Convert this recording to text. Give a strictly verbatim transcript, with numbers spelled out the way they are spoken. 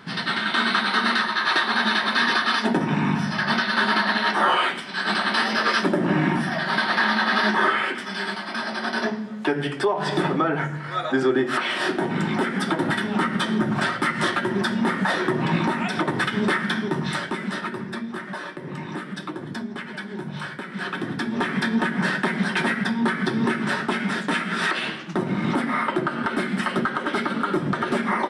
quatre victoires, c'est pas mal. Voilà. Désolé.